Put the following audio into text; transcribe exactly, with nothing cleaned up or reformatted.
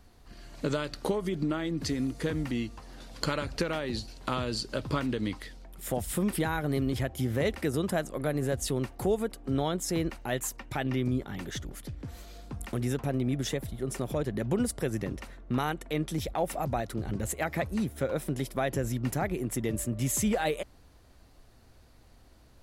that COVID nineteen can be characterized as a pandemic. Vor fünf Jahren nämlich hat die Weltgesundheitsorganisation Covid neunzehn als Pandemie eingestuft. Und diese Pandemie beschäftigt uns noch heute. Der Bundespräsident mahnt endlich Aufarbeitung an. Das R K I veröffentlicht weiter sieben Tage Inzidenzen. Die C I A